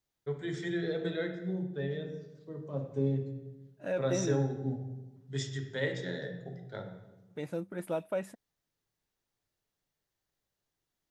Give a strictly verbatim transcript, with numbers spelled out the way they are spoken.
Eu prefiro, é melhor que não tenha, se for para ter, É, para ser pen- o, o bicho de pet é complicado. pensando por esse lado faz